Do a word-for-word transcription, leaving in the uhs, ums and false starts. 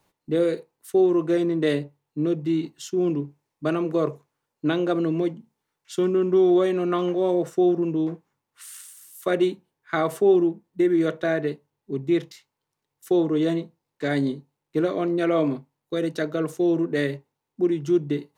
nde fowru gaynde nde noddi suundu banam gorko nangam no moƴƴi. Suundu ndu wayno nangowo fowru ndu fadi ha fowru deɓi yottade o dirti. Fowru yani gañi gila on ñalawma koyɗe caggal fowru ɗe ɓuri judde